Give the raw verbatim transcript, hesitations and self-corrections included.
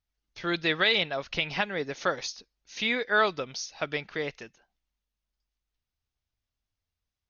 Through the reign of King Henry the First, few earldoms have been created.